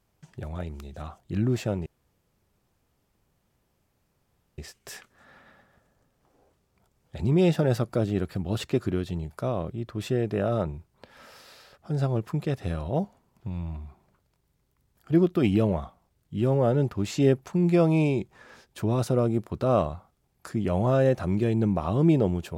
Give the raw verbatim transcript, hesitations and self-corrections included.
영화입니다. 일루셔니스트. 애니메이션에서까지 이렇게 멋있게 그려지니까 이 도시에 대한 환상을 품게 돼요. 음. 그리고 또 이 영화. 이 영화는 도시의 풍경이 좋아서라기보다 그 영화에 담겨있는 마음이 너무 좋아.